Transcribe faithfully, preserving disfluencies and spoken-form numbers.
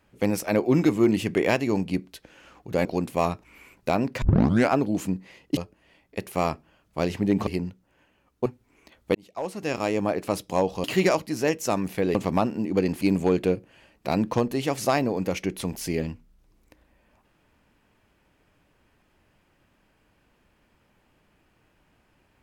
Wenn es eine ungewöhnliche Beerdigung gibt oder ein Grund war, dann kann man mir anrufen. Ich, etwa, weil ich mir den hin. Und wenn ich außer der Reihe mal etwas brauche, ich kriege auch die seltsamen Fälle von Verwandten über den gehen wollte, dann konnte ich auf seine Unterstützung zählen.